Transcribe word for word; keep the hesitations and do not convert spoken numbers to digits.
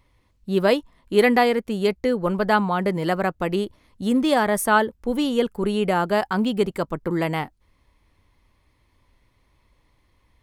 இவை இரண்டாயிரத்தி எட்டு-ஒன்பதாம் ஆண்டு நிலவரப்படி இந்திய அரசால் புவியியல் குறியீடாக அங்கீகரிக்கப்பட்டுள்ளன.